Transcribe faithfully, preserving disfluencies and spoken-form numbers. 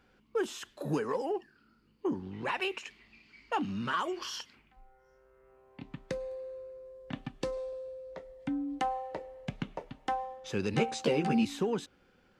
A squirrel? A rabbit? A mouse? So the next day when he saw...